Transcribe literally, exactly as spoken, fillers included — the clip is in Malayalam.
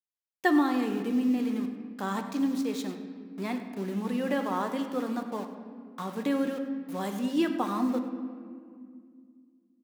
ശക്തമായ ഇടിമിന്നലിനും കാറ്റിനും ശേഷം ഞാൻ കുളിമുറിയുടെ വാതിൽ തുറന്നപ്പോൾ അവിടെ ഒരു വലിയ പാമ്പ്.